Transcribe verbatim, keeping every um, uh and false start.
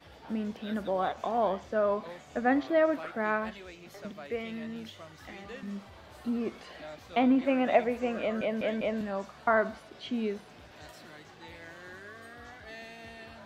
maintainable at all. So eventually I would crash, binge, and eat anything and everything in, in, in, in, you know, carbs, cheese,